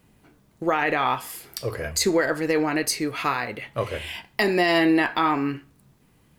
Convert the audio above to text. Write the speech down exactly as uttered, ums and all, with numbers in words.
ride off okay. to wherever they wanted to hide. Okay. And then um,